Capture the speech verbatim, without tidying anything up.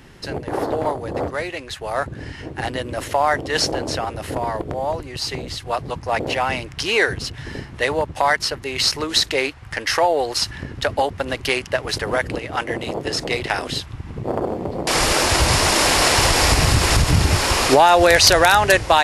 in the floor where the gratings were, and in the far distance on the far wall you see what look like giant gears. They were parts of the sluice gate controls to open the gate that was directly underneath this gatehouse. While we're surrounded by